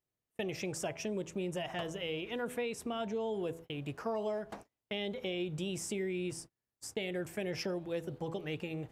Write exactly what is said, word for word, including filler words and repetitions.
finishing section, which means it has a interface module with a decurler and a D series standard finisher with booklet making